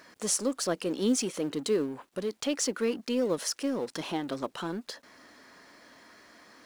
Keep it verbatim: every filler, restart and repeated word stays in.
This looks like an easy thing to do, but it takes a great deal of skill to handle a punt.